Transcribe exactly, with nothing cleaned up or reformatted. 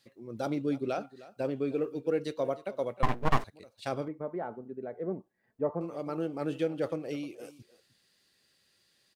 দামি বইগুলা দামি বইগুলোর উপরের যে কভারটা কভারটা থাকে, স্বাভাবিকভাবেই আগুন যদি লাগে এবং যখন মানুষ মানুষজন যখন এই